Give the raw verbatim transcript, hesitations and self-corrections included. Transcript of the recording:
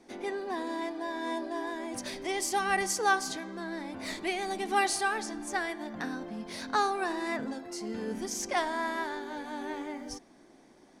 And lie, lie, lies. This artist lost her mind. Been looking for stars and sign that I'll be alright. Look to the sky.